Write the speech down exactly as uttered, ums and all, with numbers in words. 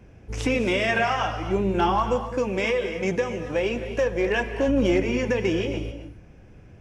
நேரா உன் நாவுக்கு மேல் நிதம் வைத்த விளக்கும் எரியுதடி.